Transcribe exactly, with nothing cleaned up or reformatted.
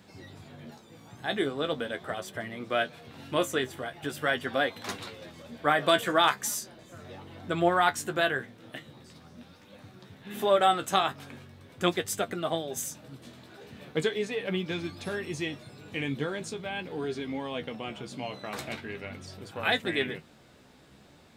I do a little bit of cross training, but mostly it's ri just ride your bike. Ride a bunch of rocks. The more rocks, the better. Float on the top. Don't get stuck in the holes. But so is it, I mean, does it turn, is it an endurance event or is it more like a bunch of small cross country events as far as I think of it,